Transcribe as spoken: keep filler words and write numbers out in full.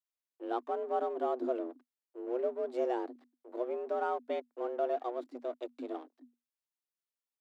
লক্ষ্মণবরম হ্রদ হল মুলুগু জেলার গোবিন্দরাওপেট মণ্ডলে অবস্থিত একটি হ্রদ।